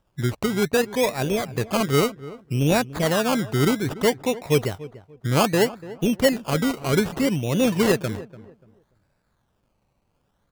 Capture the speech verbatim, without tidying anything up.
ᱞᱩᱴᱩ ᱵᱩᱴᱟᱹ ᱠᱚ ᱟᱞᱮᱭᱟᱜ ᱫᱚᱠᱟᱱ ᱨᱮ ᱱᱚᱣᱟ ᱪᱷᱟᱲᱟᱣᱟᱱ ᱫᱩᱨᱤᱵ ᱥᱴᱚᱠ ᱠᱚ ᱠᱷᱚᱡᱟ ᱱᱚᱣᱟ ᱫᱚ ᱤᱧ ᱴᱷᱮᱱ ᱟᱹᱰᱤ ᱟᱹᱲᱤᱥ ᱜᱮ ᱢᱚᱱᱮ ᱦᱩᱭ ᱟᱠᱟᱱᱟ